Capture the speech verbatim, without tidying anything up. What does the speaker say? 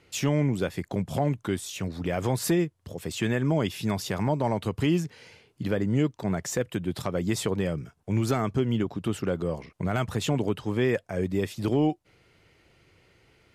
nous a fait comprendre que si on voulait avancer professionnellement et financièrement dans l'entreprise, il valait mieux qu'on accepte de travailler sur Neom. On nous a un peu mis le couteau sous la gorge. On a l'impression de retrouver à E D F Hydro